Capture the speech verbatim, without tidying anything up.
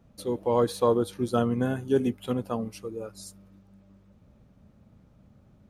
و پاهاش ثابت رو زمینه، یه لیپتون تموم شده است.